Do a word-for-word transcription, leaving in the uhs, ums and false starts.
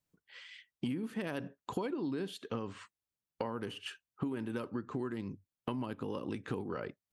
you've had quite a list of artists who ended up recording a Michael Utley co-write.